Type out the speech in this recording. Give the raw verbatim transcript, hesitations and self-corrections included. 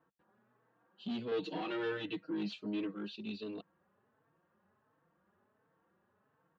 He holds honorary degrees from universities in